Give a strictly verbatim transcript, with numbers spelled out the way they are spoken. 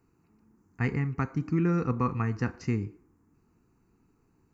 I Am particular about My Japchae